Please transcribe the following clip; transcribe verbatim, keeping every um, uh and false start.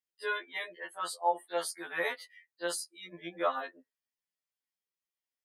irgendetwas auf das Gerät, das ihm hingehalten